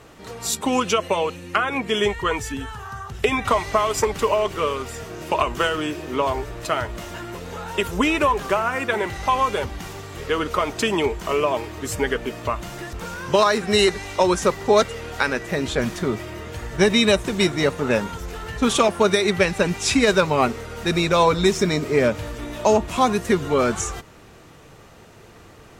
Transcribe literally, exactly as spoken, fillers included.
school dropout and delinquency in comparison to our girls for a very long time. If we don't guide and empower them, they will continue along this negative path. Boys need our support and attention too. They need us to be there for them, to show up for their events and cheer them on. They need our listening ear, our positive words.